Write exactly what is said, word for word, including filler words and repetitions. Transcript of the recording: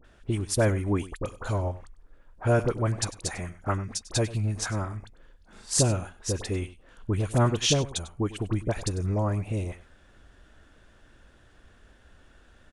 He was very weak but calm. Herbert went up to him and, taking his hand, "Sir," said he, "we have found a shelter which will be better than lying here."